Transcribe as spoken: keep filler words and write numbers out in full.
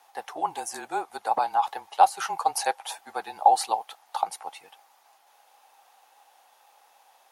Der Ton der Silbe wird dabei nach dem klassischen Konzept über den Auslaut transportiert.